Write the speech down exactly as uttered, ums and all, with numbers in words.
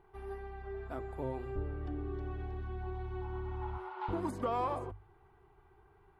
D'accord. Who's that?